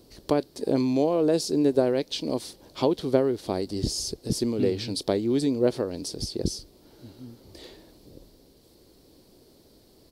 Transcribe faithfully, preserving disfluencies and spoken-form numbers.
but uh, more or less in the direction of how to verify these uh, simulations mm-hmm. by using references, yes.